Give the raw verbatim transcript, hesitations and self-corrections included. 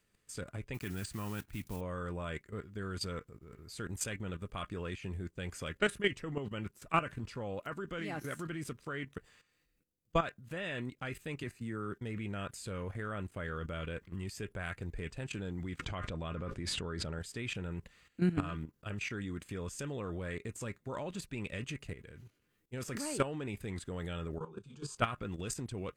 So I think in this moment, people are like, there is a, a certain segment of the population who thinks like, this Me Too movement, it's out of control. Everybody, yes. everybody's afraid. For... But then I think if you're maybe not so hair on fire about it and you sit back and pay attention, and we've talked a lot about these stories on our station, and mm-hmm. um, I'm sure you would feel a similar way. It's like we're all just being educated. You know, it's like right. so many things going on in the world. If you just stop and listen to what